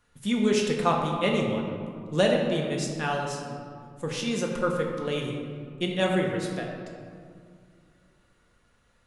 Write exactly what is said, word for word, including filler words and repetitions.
If you wish to copy anyone, let it be Miss Allison, for she is a perfect lady in every respect.